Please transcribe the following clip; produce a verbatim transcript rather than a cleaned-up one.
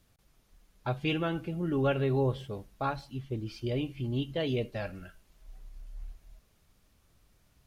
Afirman que es un lugar de gozo, paz y felicidad infinita y eterna.